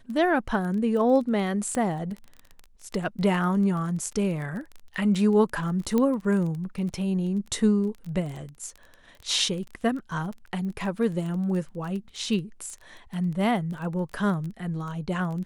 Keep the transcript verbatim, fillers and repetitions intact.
Thereupon the old man said, "Step down yon stair, and you will come to a room containing two beds. Shake them up and cover them with white sheets, and then I will come and lie down